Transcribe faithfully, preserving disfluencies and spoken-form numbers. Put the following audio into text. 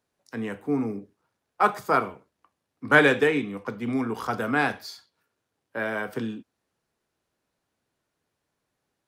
أن يكونوا أكثر بلدين يقدمون له خدمات في